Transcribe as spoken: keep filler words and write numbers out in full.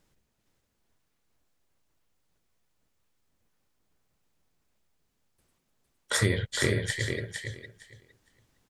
خير خير خير خير خير.